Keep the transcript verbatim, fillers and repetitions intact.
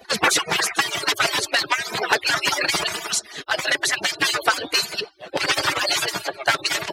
Los presupuestos de la fallas permanentes a clave de reservas al representante infantil.